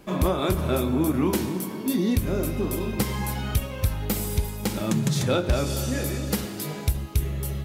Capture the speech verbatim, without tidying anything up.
마당으로이라도 남쳐답게